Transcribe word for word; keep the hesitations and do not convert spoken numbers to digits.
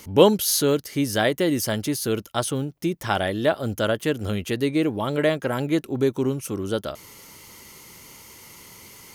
Bumps सर्त ही जायत्या दिसांची सर्त आसून ती थारायल्ल्या अंतराचेर न्हंयचे देगेर वांगड्यांक रांगेंत उबे करून सुरू जाता.